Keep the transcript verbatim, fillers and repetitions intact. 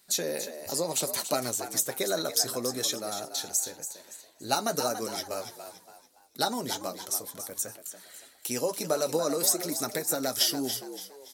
שעזוב עכשיו את הפן הזה, תסתכל על הפסיכולוגיה של הסרט. למה דרגו נשבר? למה הוא נשבר בסוף בקצה? כי רוקי בלבוע לא הפסיק להתנפץ עליו שוב